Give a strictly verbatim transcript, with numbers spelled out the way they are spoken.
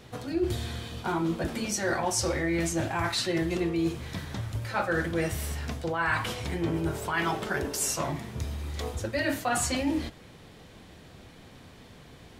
Blue, um, but these are also areas that actually are going to be covered with black in the final print, so it's a bit of fussing.